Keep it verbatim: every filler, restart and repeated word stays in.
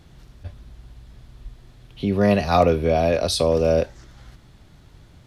He ran out of it. I, I saw that.